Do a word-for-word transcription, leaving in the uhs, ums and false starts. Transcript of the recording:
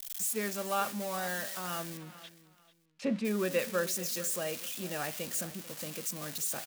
there's a lot more um, to do with it versus just like, you know, I think some people think it's more just